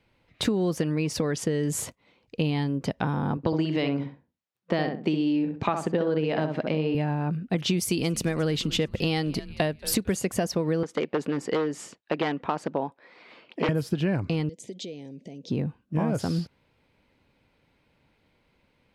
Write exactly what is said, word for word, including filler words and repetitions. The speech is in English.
tools and resources, and uh, believing that the possibility of a uh, a juicy, intimate relationship and a super successful real estate business is, again, possible. And it's, it's the jam. And it's the jam. Thank you. Yes. Awesome.